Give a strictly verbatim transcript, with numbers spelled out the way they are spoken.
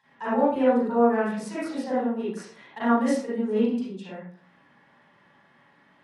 I won't be able to go around for six or seven weeks, and I'll miss the new lady teacher.